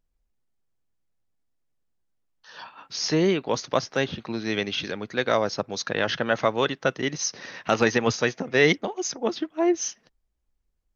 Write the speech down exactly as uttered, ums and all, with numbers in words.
Sei, eu gosto bastante, inclusive, N X é muito legal essa música aí, acho que é a minha favorita deles. Razões e Emoções também. Nossa, eu gosto demais.